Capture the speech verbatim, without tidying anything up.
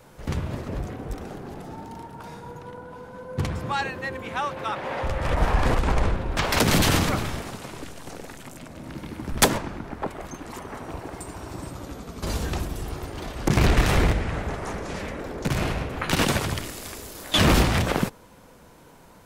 Spotted an enemy helicopter.